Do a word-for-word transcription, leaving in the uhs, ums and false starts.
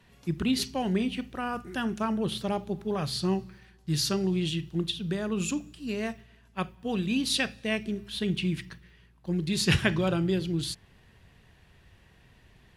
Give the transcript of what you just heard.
e principalmente para tentar mostrar à população de São Luís de Pontes Belos o que é a polícia técnico-científica. Como disse agora mesmo